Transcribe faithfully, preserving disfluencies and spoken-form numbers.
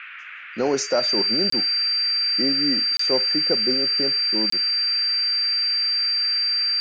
não está sorrindo, ele só fica bem o tempo todo.